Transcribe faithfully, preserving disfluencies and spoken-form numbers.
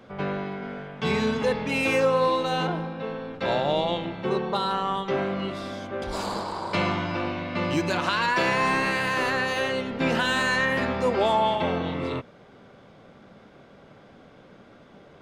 You that build all the bombs, you that hide behind the walls.